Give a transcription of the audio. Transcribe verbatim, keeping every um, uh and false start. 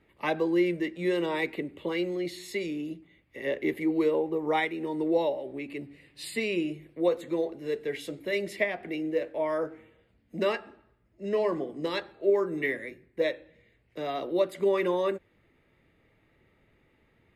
I believe that you and I can plainly see, uh, if you will, the writing on the wall. We can see what's going, that there's some things happening that are not normal, not ordinary, that uh, what's going on.